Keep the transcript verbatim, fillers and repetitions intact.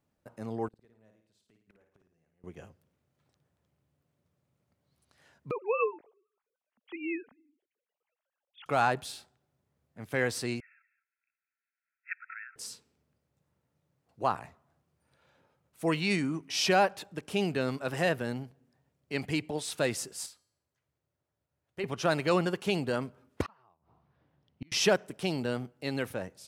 And the Lord is getting ready to speak directly to them. Here we go. But woe to you, scribes and Pharisees, hypocrites. Why? For you shut the kingdom of heaven in people's faces. People trying to go into the kingdom, pow, you shut the kingdom in their face.